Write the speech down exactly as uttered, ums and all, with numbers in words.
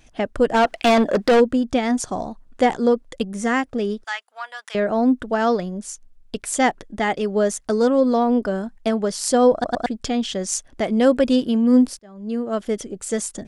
had put up an adobe dance hall that looked exactly like one of their own dwellings, except that it was a little longer and was so unpretentious that nobody in Moonstone knew of its existence.